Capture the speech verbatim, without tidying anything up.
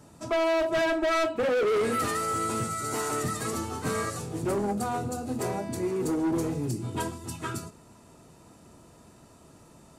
You know my love got me away.